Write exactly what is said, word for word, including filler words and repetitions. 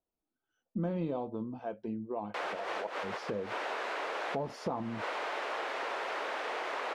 Many of them had been right about what they said, or some.